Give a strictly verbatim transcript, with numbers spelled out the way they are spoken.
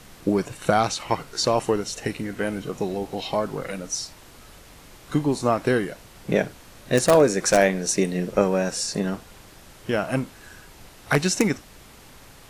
with fast software that's taking advantage of the local hardware, and it's Google's not there yet. Yeah, it's always exciting to see a new O S, you know. Yeah, and I just think it's